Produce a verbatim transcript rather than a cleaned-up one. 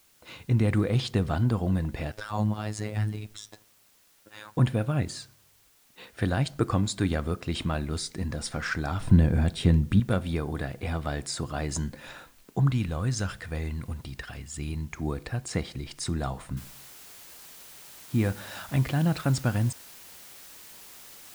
in der du echte Wanderungen per Traumreise erlebst. Und wer weiß, vielleicht bekommst du ja wirklich mal Lust, in das verschlafene Örtchen Biberwier oder Ehrwald zu reisen, um die Loisachquellen und die Drei-Seen-Tour tatsächlich zu laufen. Hier ein kleiner Transparenz